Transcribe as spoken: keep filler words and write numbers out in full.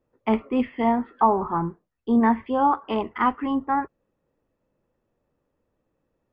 Stephens Oldham y nació en Accrington.